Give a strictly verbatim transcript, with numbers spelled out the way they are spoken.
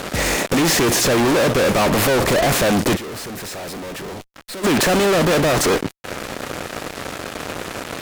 and he's here to tell you a little bit about the Volca F M digital synthesizer module. So Luke, tell me a little bit about it.